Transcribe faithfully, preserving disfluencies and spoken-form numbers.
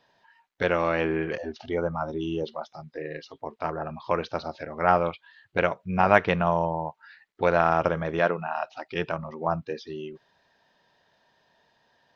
pero el, el frío de Madrid es bastante soportable. A lo mejor estás a cero grados, pero nada que no pueda remediar una chaqueta, unos guantes y